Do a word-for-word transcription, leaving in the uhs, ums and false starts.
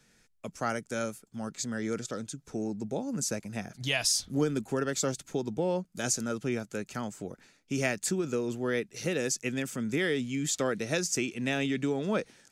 a product of Marcus Mariota starting to pull the ball in the second half. Yes. When the quarterback starts to pull the ball, that's another play you have to account for. He had two of those where it hit us, and then from there you start to hesitate, and now you're doing what?